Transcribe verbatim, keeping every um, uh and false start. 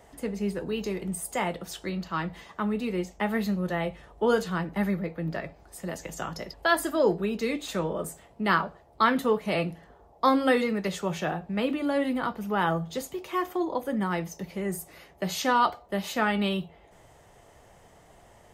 activities that we do instead of screen time, and we do these every single day, all the time, every week window. So let's get started. First of all, we do chores. Now, I'm talking unloading the dishwasher, maybe loading it up as well. Just be careful of the knives because they're sharp, they're shiny.